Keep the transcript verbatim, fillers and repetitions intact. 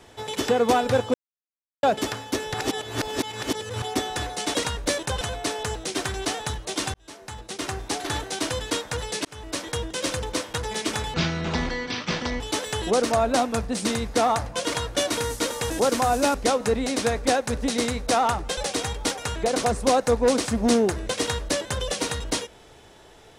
Serval berkujat. ورمالا مبتزيكا ورمالا كودري بكا بتليكا قر خصوات وقوش بو